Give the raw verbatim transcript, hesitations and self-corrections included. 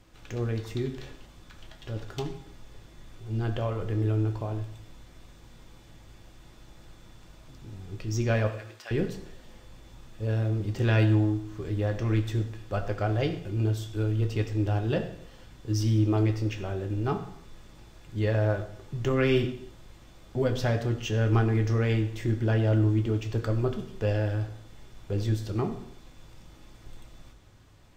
ዶሬቲዩብ ዶት ኮም እና ዳውንሎድ የሚለውን እንነካዋለን። ኦኬ እዚህ ጋር ያው እንደምታዩት የተለያዩ የዶሬቲዩብ በአጠቃላይ እነሱ የት የት እንዳለ እዚህ ማግኘት እንችላለን እና የዶሬ ዌብሳይቶች ማነው የዶሬቲዩብ ላይ ያሉ ቪዲዮዎች የተቀመጡት በ በዚህ ውስጥ ነው።